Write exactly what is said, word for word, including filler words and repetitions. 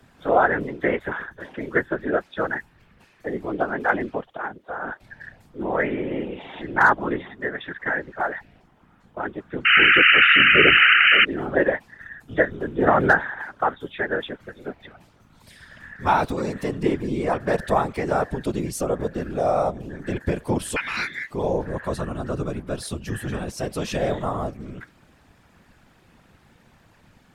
trovare un'intesa, perché in questa situazione è di fondamentale importanza. Noi, il Napoli deve cercare di fare quanti più punti possibili e di non avere, cioè, di non far succedere certe situazioni. Ma tu intendevi, Alberto, anche dal punto di vista proprio del, del percorso magico, qualcosa non è andato per il verso giusto, cioè nel senso c'è una...